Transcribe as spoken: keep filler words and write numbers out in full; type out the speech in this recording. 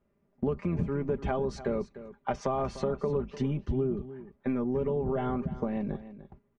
Looking through the telescope, I saw a circle of deep blue and the little round planet.